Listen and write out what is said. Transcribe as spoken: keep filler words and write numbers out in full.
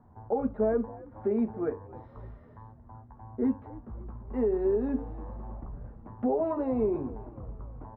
all-time favorites. It is bowling.